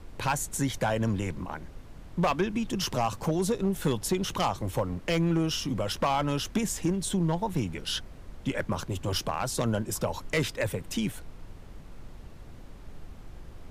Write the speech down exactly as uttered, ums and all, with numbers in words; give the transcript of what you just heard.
passt sich deinem Leben an. Babbel bietet Sprachkurse in vierzehn Sprachen, von Englisch über Spanisch bis hin zu Norwegisch. Die App macht nicht nur Spaß, sondern ist auch echt effektiv.